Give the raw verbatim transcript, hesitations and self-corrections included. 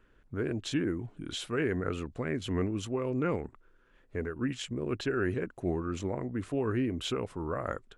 Then, too, his fame as a plainsman was well known, and it reached military headquarters long before he himself arrived.